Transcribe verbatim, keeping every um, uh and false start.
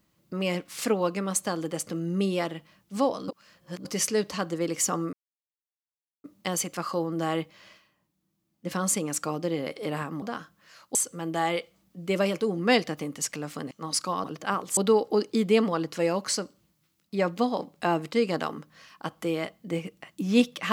mer frågor man ställde, desto mer våld. Och till slut hade vi liksom en situation där det fanns inga skador i, i det här moda. Men där det var helt omöjligt att det inte skulle ha funnits någon skada alls. Och, då, och i det målet var jag också, jag var övertygad om att det, det gick,